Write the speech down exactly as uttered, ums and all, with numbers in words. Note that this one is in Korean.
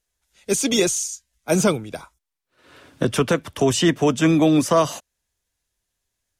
에스비에스 안상우입니다. 주택도시보증공사